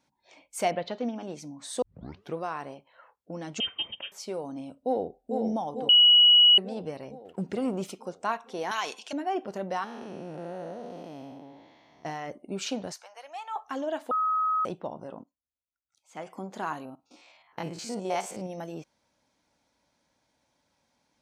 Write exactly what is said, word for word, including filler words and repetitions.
Se hai abbracciato il minimalismo solo per trovare una giustificazione o un modo per vivere un periodo di difficoltà che hai e che magari potrebbe anche eh, riuscendo a spendere meno, allora forse sei povero. Se al contrario hai deciso di essere minimalista,